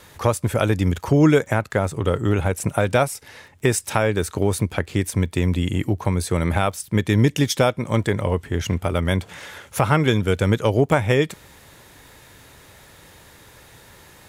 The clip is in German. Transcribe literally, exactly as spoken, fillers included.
Kosten für alle, die mit Kohle, Erdgas oder Öl heizen, all das ist Teil des großen Pakets, mit dem die E U-Kommission im Herbst mit den Mitgliedstaaten und dem Europäischen Parlament verhandeln wird, damit Europa hält,